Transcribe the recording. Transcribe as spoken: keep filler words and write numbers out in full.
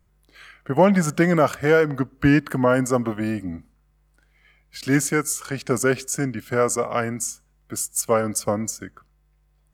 Wir wollen diese Dinge nachher im Gebet gemeinsam bewegen. Ich lese jetzt Richter sechzehn, die Verse eins bis zweiundzwanzig.